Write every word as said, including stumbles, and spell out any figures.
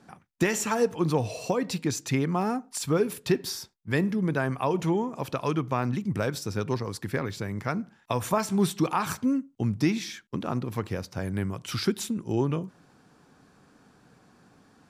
Ja. Deshalb unser heutiges Thema, zwölf Tipps, wenn du mit deinem Auto auf der Autobahn liegen bleibst, das ja durchaus gefährlich sein kann. Auf was musst du achten, um dich und andere Verkehrsteilnehmer zu schützen oder